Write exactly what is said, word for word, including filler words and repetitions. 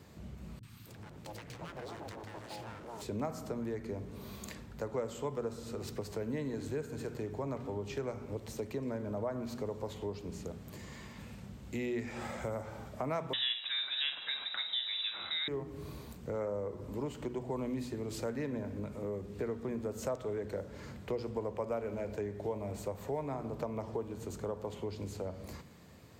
В семнадцатом веке такое особое распространение, известность эта икона получила вот с таким наименованием «Скоропослушница». И э, она была э, в русской духовной миссии в Иерусалиме, э, первой половине двадцатого века, тоже была подарена эта икона с Афона, она там находится, «Скоропослушница».